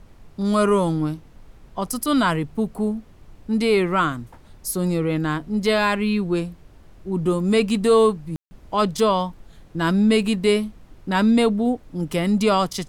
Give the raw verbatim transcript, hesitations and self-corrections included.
Nnwere onwe: ọtụtụ narị puku ndị Iran sonyere na njegharị iwe udo megide obi ọjọọ na mmegide na mmegbu nke ndị ọchịchị